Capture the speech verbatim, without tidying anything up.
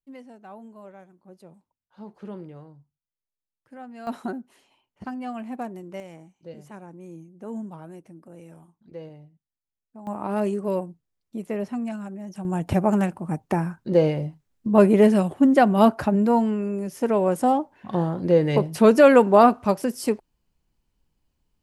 심에서 나온 거라는 거죠. 아, 그럼요. 그러면 상영을 해봤는데 이 네, 사람이 너무 마음에 든 거예요. 네, 어, 아, 이거 이대로 상영하면 정말 대박 날 것 같다. 네, 막 이래서 혼자 막 감동스러워서 어, 막 네네. 저절로 막 박수치고